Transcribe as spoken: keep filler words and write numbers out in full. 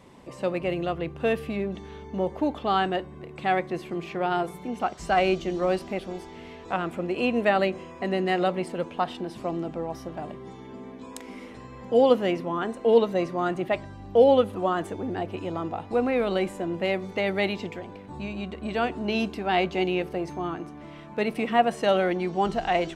So we're getting lovely perfumed, more cool climate characters from Shiraz, things like sage and rose petals um, from the Eden Valley, and then that lovely sort of plushness from the Barossa Valley. All of these wines, all of these wines, in fact, all of the wines that we make at Yalumba, when we release them, they're, they're ready to drink. You, you, you don't need to age any of these wines. But if you have a cellar and you want to age